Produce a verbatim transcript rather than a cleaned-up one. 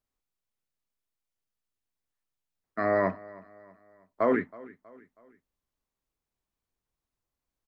اه. قوي.